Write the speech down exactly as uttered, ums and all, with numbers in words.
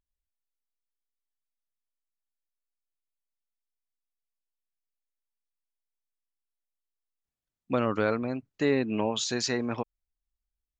Bueno, realmente no sé si hay mejor